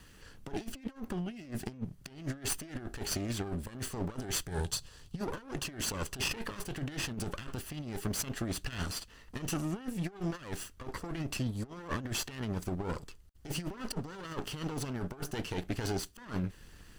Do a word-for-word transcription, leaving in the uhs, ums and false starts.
But if you don't believe in dangerous theater pixies or vengeful weather spirits, you owe it to yourself to shake off the traditions of apophenia from centuries past and to live your life according to your understanding of the world. If you want to blow out candles on your birthday cake because it's fun,